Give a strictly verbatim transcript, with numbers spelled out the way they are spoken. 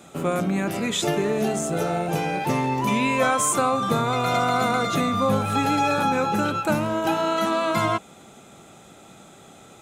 A minha tristeza e a saudade envolvia meu cantar.